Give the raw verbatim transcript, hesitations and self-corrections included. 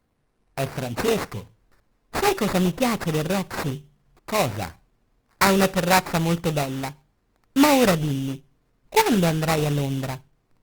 È Francesco. Sai cosa mi piace del Roxy? Cosa? Ha una terrazza molto bella. Ma ora dimmi, quando andrai a Londra?